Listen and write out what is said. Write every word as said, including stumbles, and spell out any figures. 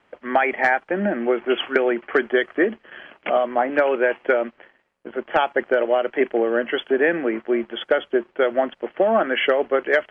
might happen, and was this really predicted? Um, I know that um, it's a topic that a lot of people are interested in. We we discussed it uh, once before on the show, but after